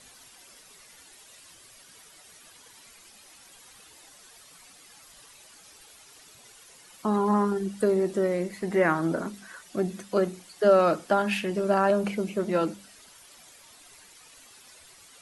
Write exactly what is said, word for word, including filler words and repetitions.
啊，对对对，是这样的。我我记得当时就大家用 Q Q 比较